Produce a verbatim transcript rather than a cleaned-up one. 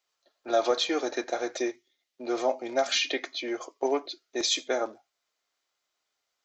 La voiture était arrêtée devant une architecture haute et superbe.